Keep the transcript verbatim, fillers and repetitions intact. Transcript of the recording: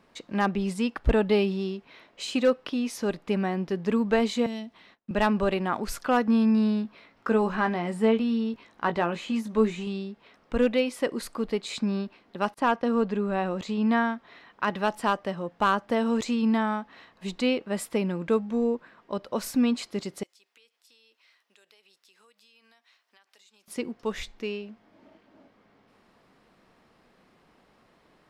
nabízí k prodeji široký sortiment drůbeže, brambory na uskladnění, krouhané zelí a další zboží. Prodej se uskuteční dvacátého druhého října a dvacátého pátého října, vždy ve stejnou dobu od osm čtyřicet pět do devět hodin na tržnici u pošty.